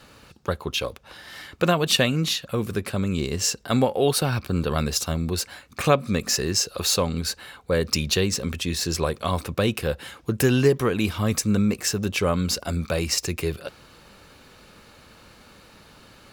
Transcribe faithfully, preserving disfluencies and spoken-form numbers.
record shop. But that would change over the coming years, and what also happened around this time was club mixes of songs where D Js and producers like Arthur Baker would deliberately heighten the mix of the drums and bass to give